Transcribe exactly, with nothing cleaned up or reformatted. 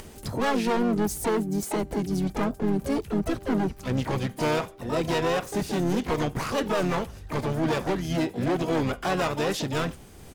Trois jeunes de seize, dix-sept et dix-huit ans ont été interpellés. Amis conducteurs, la galère c'est fini. Pendant près d'un an, quand on voulait relier le Drôme à l'Ardèche, eh bien